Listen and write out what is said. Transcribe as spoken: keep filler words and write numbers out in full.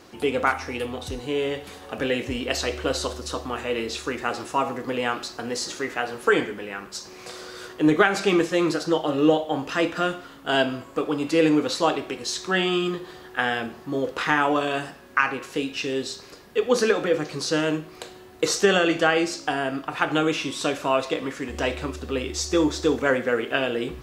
bigger battery than what's in here. I believe the S eight Plus off the top of my head is three thousand five hundred milliamps and this is three thousand three hundred milliamps. In the grand scheme of things, that's not a lot on paper, um, but when you're dealing with a slightly bigger screen, um, more power, added features, it was a little bit of a concern. It's still early days. Um, I've had no issues so far. It's getting me through the day comfortably. It's still, still very, very early.